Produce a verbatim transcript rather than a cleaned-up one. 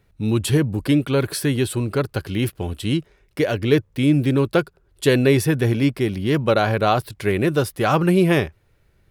مجھے booking clerk سے یہ سن کر تکلیف پہنچی کہ اگلے تین دنوں تک چنئی سے دہلی کے لیے براہ راست ٹرینیں دستیاب نہیں ہیں۔